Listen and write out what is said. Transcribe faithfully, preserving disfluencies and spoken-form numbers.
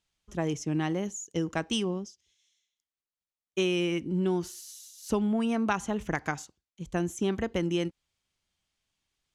tradicionales educativos eh, nos son muy en base al fracaso. Están siempre pendientes